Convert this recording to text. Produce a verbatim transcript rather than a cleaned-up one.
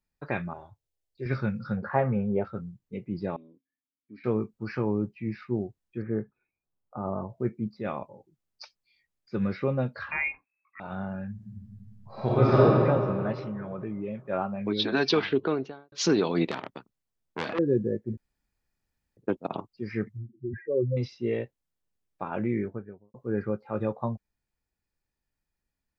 他敢吗？就是很很开明，也很也比较不受不受拘束，就是呃会比较怎么说呢？开，嗯、我不知道我不知道怎么来形容，我的语言表达能力我觉得就有点差。是更加自由一点儿吧。对，对对对对，是的。就是不不受那些法律或者或者说条条框框。